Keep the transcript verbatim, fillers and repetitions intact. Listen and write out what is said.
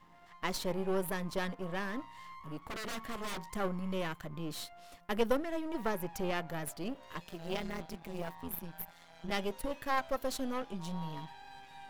Asherirwo Zanjan, Iran, agikorera Karaj town-inĩ ya Kadesh. Agithomera University ya Gazding, akigĩa na degree ya physics na agĩtuĩka professional engineer.